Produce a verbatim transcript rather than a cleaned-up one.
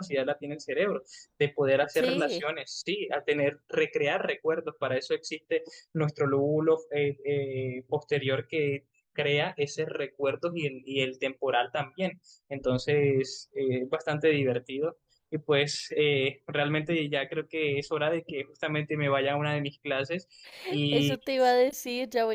capacidad la tiene el cerebro, de poder hacer Sí, relaciones, sí, a tener, recrear recuerdos. Para eso existe nuestro lóbulo eh, eh, posterior que crea esos recuerdos y el, y el temporal también. Entonces, eh, es bastante divertido. Y pues eh, realmente ya creo que es hora de que justamente me vaya a una de mis clases eso y te iba a decir, ya voy